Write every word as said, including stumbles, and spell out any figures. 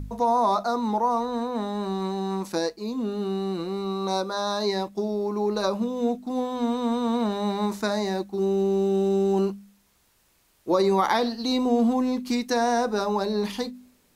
قضى أمرا فإنما يقول له كن فيكون ويعلمه الكتاب والحكمة